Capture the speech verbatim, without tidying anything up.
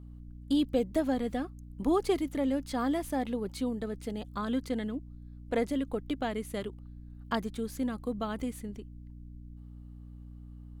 ఈ పెద్ద వరద భూచరిత్రలో చాలాసార్లు వచ్చి ఉండవచ్చనే ఆలోచనను ప్రజలు కొట్టిపారేశారు, అది చూసి నాకు బాధేసింది.